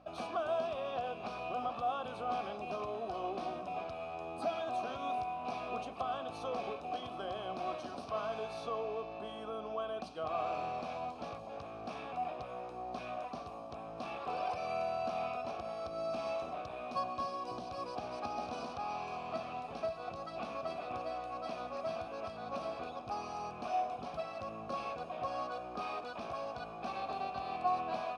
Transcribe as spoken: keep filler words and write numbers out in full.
Smile when my blood is running cold. Tell me the truth, would you find it so appealing? Would you find it so appealing when it's gone?